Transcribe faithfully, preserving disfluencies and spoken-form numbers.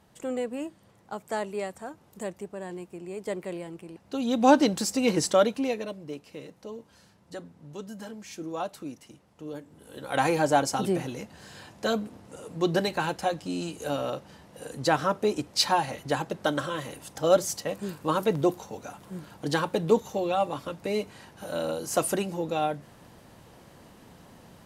विष्णु ने भी अवतार लिया था धरती पर आने के लिए, जन कल्याण के लिए। तो ये बहुत इंटरेस्टिंग है। हिस्टोरिकली अगर हम देखें तो जब बुद्ध धर्म शुरुआत हुई थी तो अढ़ाई हजार साल पहले, तब बुद्ध ने कहा था कि जहाँ पे इच्छा है, जहाँ पे तन्हा है, थर्स्ट है, वहाँ पे दुख होगा, और जहाँ पे दुख होगा वहाँ पे सफरिंग होगा,